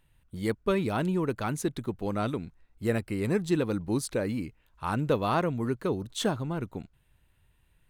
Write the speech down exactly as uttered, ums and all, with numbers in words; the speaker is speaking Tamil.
எப்ப யானியோட கான்செர்டுக்கு போனாலும் எனக்கு எனர்ஜி லெவல் பூஸ்ட் ஆயி அந்த வாரம் முழுக்க உற்சாகமா இருக்கும்.